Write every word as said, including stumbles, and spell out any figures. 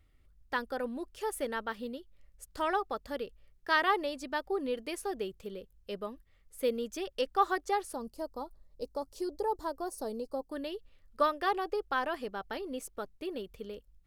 ତାଙ୍କର ମୁଖ୍ୟ ସେନାବାହିନୀ ସ୍ଥଳପଥରେ କାରା ନେଇଯିବାକୁ ନିର୍ଦ୍ଦେଶ ଦେଇଥିଲେ ଏବଂ ସେ ନିଜେ ଏକ ହଜାର ସଂଖ୍ୟକ ଏକ କ୍ଷୁଦ୍ର ଭାଗ ସୈନିକକୁ ନେଇ ଗଙ୍ଗାନଦୀ ପାର ହେବାପାଇଁ ନିଷ୍ପତ୍ତି ନେଇଥିଲେ ।